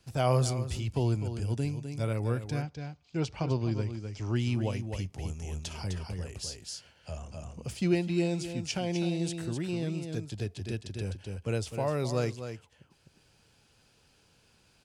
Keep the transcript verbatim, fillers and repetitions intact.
a thousand people in the building that I worked at, there was probably like three white people in the entire place. Um, a few Indians, a few Chinese, Koreans, da, da, da, da, da, da, da. But as far as like